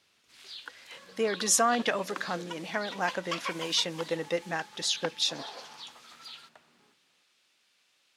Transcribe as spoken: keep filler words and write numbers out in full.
They are designed to overcome the inherent lack of information within a bitmap description.